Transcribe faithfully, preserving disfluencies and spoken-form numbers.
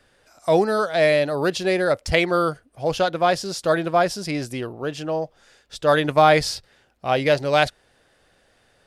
owner and originator of Tamer Whole Shot Devices, starting devices. He is the original starting device. Uh, you guys know last